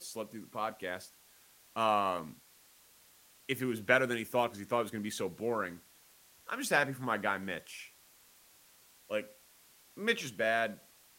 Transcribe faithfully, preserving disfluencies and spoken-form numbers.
slept through the podcast. Um, if it was better than he thought because he thought it was going to be so boring. I'm just happy for my guy Mitch. Like, Mitch is bad.